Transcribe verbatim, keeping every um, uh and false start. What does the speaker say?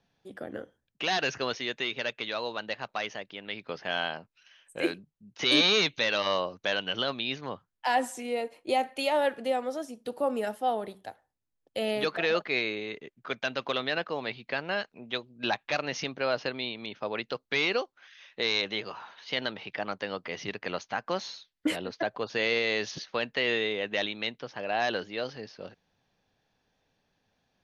Icono. Claro, es como si yo te dijera que yo hago bandeja paisa aquí en México, o sea, eh, Sí. sí, pero, pero no es lo mismo. Así es. Y a ti, a ver, digamos así, tu comida favorita. Eh, Yo creo que co- tanto colombiana como mexicana, yo la carne siempre va a ser mi, mi favorito, pero eh, digo, siendo mexicano tengo que decir que los tacos, o sea, los tacos es fuente de, de alimento sagrada de los dioses.